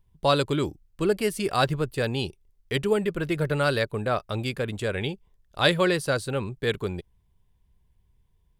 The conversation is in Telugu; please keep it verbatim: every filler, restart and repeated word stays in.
పాలకులు పులకేశి ఆధిపత్యాన్ని ఎటువంటి ప్రతిఘటన లేకుండా అంగీకరించారని ఐహోళే శాసనం పేర్కొంది.